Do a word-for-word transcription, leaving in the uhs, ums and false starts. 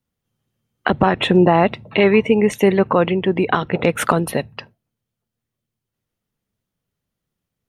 Apart from that, everything is still according to the architect's concept.